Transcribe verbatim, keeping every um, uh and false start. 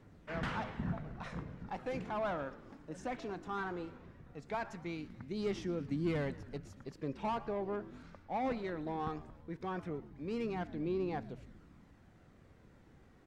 I, I think, however, that section autonomy has got to be the issue of the year. It's, it's, it's been talked over all year long. We've gone through meeting after meeting after